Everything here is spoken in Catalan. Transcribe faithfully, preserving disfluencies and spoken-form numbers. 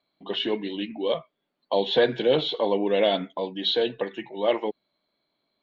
d'educació bilingüe, els centres elaboraran el disseny particular del currículum.